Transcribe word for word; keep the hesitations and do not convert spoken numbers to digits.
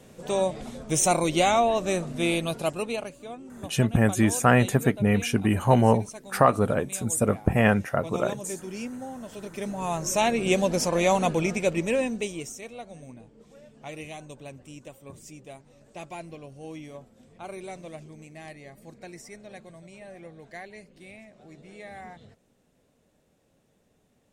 Chimpanzees' scientific name should be Homo troglodytes instead of Pan troglodytes. Agregando plantita, florcita, tapando los hoyos, arreglando las luminarias, fortaleciendo la economía de los locales que hoy día